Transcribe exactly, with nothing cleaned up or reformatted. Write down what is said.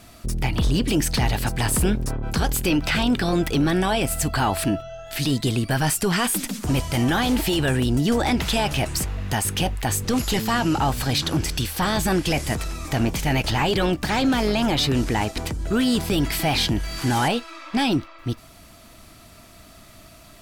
Deine Lieblingskleider verblassen? Trotzdem kein Grund, immer Neues zu kaufen. Pflege lieber, was du hast, mit den neuen Fever Renew and Care Caps. Das Cap, das dunkle Farben auffrischt und die Fasern glättet, damit deine Kleidung dreimal länger schön bleibt. Rethink Fashion. Neu? Nein, mit